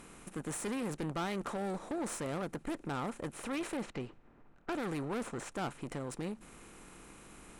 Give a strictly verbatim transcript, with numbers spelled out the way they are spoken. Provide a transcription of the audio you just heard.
that the city has been buying coal wholesale at the pit mouth at three fifty. Utterly worthless stuff, he tells me.